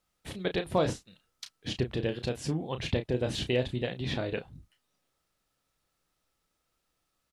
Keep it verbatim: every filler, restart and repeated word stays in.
mit den Fäusten, stimmte der Ritter zu und steckte das Schwert wieder in die Scheide.